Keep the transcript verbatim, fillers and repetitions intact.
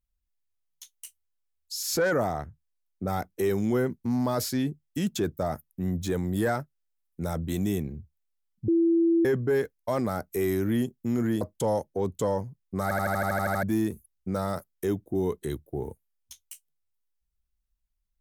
Sarah na-enwe mmasị icheta njem ya na Benin, ebe ọ na-eri nri atọ ụtọ na dị na-ekwo ekwo.